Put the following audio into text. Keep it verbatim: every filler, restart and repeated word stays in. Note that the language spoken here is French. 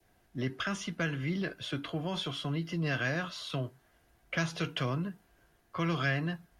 Les principales villes se trouvant sur son itinéraire sont Casterton, Coleraine,